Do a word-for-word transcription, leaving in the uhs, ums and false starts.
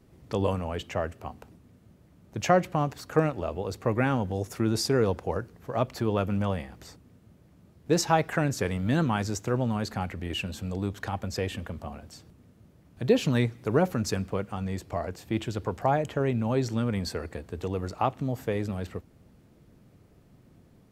the low noise charge pump. The charge pump's current level is programmable through the serial port for up to eleven milliamps. This high current setting minimizes thermal noise contributions from the loop's compensation components. Additionally, the reference input on these parts features a proprietary noise limiting circuit that delivers optimal phase noise performance.